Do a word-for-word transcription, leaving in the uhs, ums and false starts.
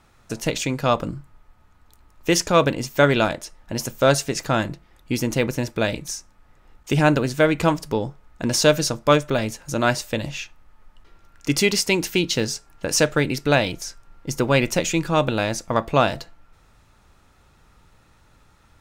of texturing carbon. This carbon is very light and is the first of its kind used in table tennis blades. The handle is very comfortable and the surface of both blades has a nice finish. The two distinct features that separate these blades is the way the texturing carbon layers are applied.